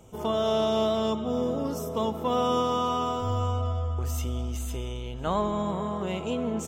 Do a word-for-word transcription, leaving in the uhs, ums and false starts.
मुस्तफा उसी से नौ